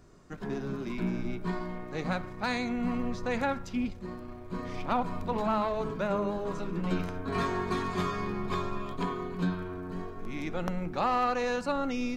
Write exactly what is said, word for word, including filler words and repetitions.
They have fangs, they have teeth, shout the loud bells of Neath. Even God is uneasy.